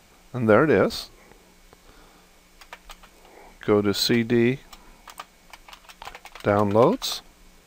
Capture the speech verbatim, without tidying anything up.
And there it is. Go to C D Downloads.